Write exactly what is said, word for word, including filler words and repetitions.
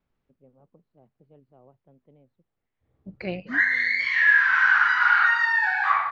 Mi prima pues se ha especializado bastante en eso, Ok. entiende muy bien la